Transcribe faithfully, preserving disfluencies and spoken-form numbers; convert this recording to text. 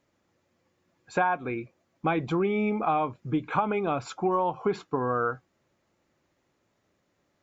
Sadly, my dream of becoming a squirrel whisperer